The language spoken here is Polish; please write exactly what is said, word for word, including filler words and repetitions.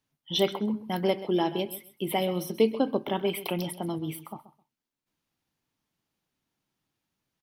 rzekł nagle kulawiec i zajął zwykłe po prawej stronie stanowisko.